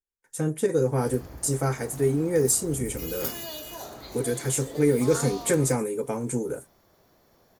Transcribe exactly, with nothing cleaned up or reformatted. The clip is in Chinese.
像这个的话，就激发孩子对音乐的兴趣什么的，我觉得它是会有一个很正向的一个帮助的。